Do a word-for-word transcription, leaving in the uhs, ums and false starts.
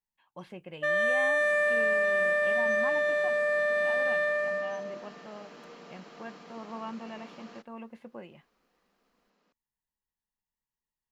O se creía que eran malas personas, ladrones, que andaban de puerto en puerto robándole a la gente todo lo que se podía.